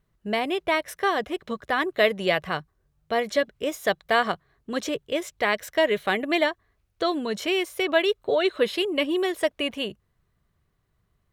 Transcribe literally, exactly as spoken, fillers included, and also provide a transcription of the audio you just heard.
मैंने टैक्स का अधिक भुगतान कर दिया था पर जब इस सप्ताह मुझे इस टैक्स का रिफ़ंड मिला तो मुझे इससे बड़ी कोई खुशी नहीं मिल सकती थी।